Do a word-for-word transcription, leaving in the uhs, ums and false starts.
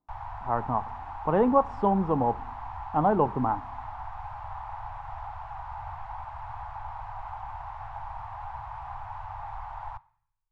Hard Knock. But I think what sums him up, and I love the man.